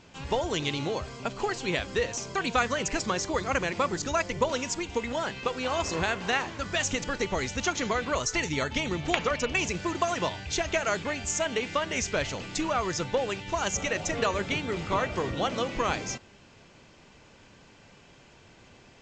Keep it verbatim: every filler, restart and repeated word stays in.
bowling anymore. Of course we have this. thirty-five lanes, customized scoring, automatic bumpers, galactic bowling, and Suite forty-one. But we also have that. The best kids' birthday parties, the Junction Bar and Grill, a state-of-the-art game room, pool, darts, amazing food, volleyball. Check out our great Sunday Fun Day special. Two hours of bowling, plus get a ten dollar game room card for one low price.